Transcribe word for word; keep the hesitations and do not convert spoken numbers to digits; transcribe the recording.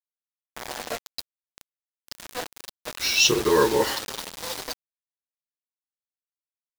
So adorable.